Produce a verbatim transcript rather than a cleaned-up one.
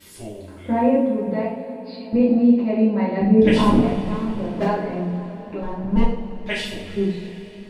Prior to that, she made me carry my luggage up and down the belt and climb fish.